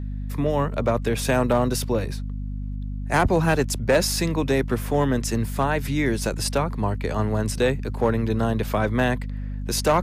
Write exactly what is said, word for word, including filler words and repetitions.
More about their sound-on displays. Apple had its best single-day performance in five years at the stock market on Wednesday, according to nine to five Mac. The stock